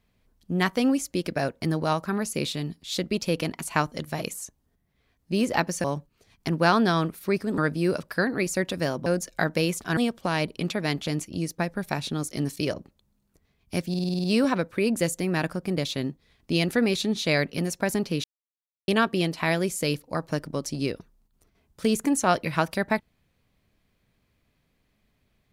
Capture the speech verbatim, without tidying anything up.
Nothing we speak about in the Well Conversation should be taken as health advice. These episodes and well-known frequent review of current research available are based on only applied interventions used by professionals in the field. If you have a pre-existing medical condition, the information shared in this presentation may not be entirely safe or applicable to you. Please consult your healthcare practitioner